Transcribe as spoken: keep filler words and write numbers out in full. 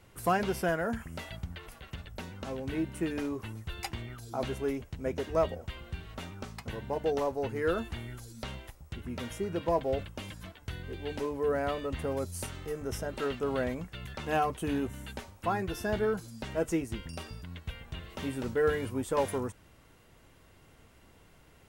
find the center, I will need to obviously make it level. I have a bubble level here. If you can see the bubble, it will move around until it's in the center of the ring. Now to find the center, that's easy. These are the bearings we sell for